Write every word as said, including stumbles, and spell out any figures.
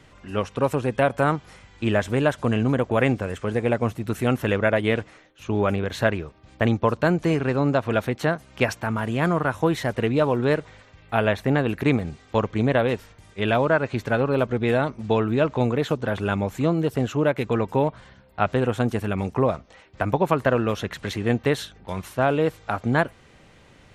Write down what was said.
los trozos de tarta y las velas con el número cuarenta, después de que la Constitución celebrara ayer su aniversario. Tan importante y redonda fue la fecha que hasta Mariano Rajoy se atrevió a volver a la escena del crimen, por primera vez. El ahora registrador de la propiedad volvió al Congreso tras la moción de censura que colocó a Pedro Sánchez de la Moncloa. Tampoco faltaron los expresidentes González, Aznar